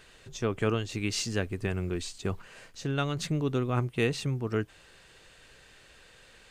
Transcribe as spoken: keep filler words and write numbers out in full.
그렇죠. 결혼식이 시작이 되는 것이죠. 신랑은 친구들과 함께 신부를